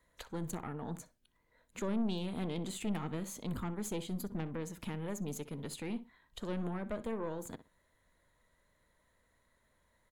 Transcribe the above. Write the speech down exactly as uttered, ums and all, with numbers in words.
Lindsay Arnold. Join me, an industry novice, in conversations with members of Canada's music industry to learn more about their roles and